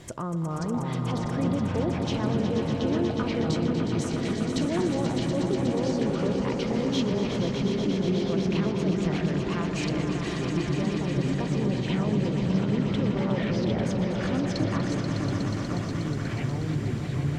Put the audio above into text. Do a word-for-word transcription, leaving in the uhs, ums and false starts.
Online has created both challenges and opportunities. To learn more, please enroll in growth at Transnational Community Resource Counseling Center in Paxton. We begin by discussing the challenges unique to rural areas when it comes to access.